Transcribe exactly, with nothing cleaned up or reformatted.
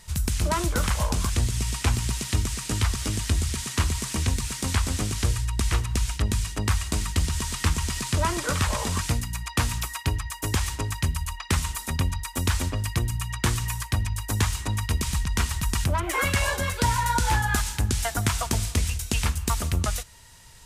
Wonderful. Wonderful. Wonderful.